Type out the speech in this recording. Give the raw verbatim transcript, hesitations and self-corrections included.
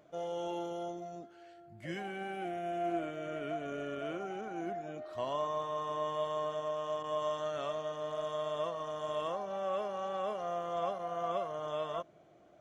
Gül